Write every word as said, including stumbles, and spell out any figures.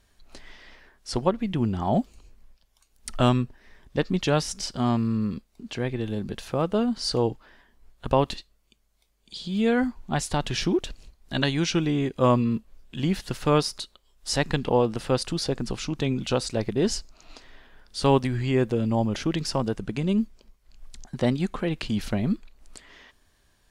So what do we do now? Um, let me just um, drag it a little bit further. So about here I start to shoot, and I usually um, leave the first second or the first two seconds of shooting just like it is. So you hear the normal shooting sound at the beginning. Then you create a keyframe.